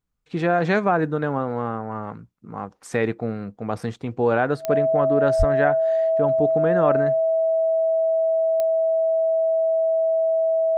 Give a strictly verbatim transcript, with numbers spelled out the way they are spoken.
que já, já é válido, né? Uma, uma, uma, uma série com, com bastante temporadas, porém com a duração já, já é um pouco menor, né?